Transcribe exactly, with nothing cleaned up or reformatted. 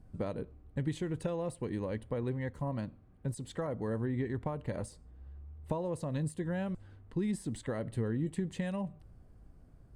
about it. And be sure to tell us what you liked by leaving a comment and subscribe wherever you get your podcasts. Follow us on Instagram. Please subscribe to our YouTube channel.